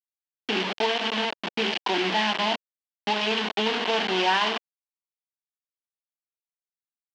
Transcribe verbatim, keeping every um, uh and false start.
El pueblo del condado fue el burgo real